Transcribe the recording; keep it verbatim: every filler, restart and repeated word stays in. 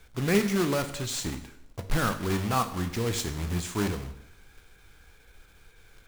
The major left his seat, apparently not rejoicing in his freedom.